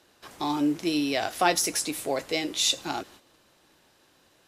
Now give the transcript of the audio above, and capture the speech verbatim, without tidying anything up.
on the uh, five sixty-fourth inch uh,